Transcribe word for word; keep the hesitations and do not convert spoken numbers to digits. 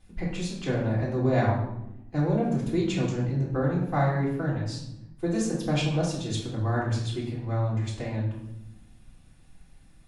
pictures of Jonah and the whale, and one of the three children in the burning fiery furnace, for this and special messages for the martyrs as we can well understand.